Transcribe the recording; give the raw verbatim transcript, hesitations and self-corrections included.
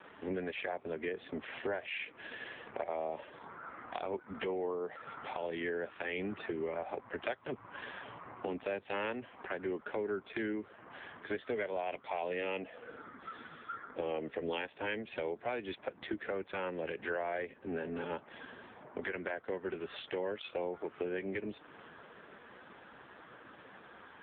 I'm in the shop and they'll get some fresh uh, outdoor polyurethane to uh, help protect them. Once that's on, probably do a coat or two, because I still got a lot of poly on um, from last time, so we'll probably just put two coats on, let it dry, and then uh, we'll get them back over to the store, so hopefully they can get them